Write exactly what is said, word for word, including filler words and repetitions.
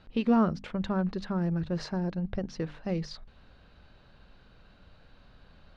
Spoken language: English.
He glanced from time to time at her sad and pensive face.